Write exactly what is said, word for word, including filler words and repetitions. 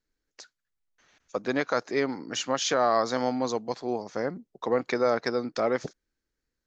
فالدنيا كانت ايه مش ماشية زي ما هم ظبطوها، فاهم؟ وكمان كده كده انت عارف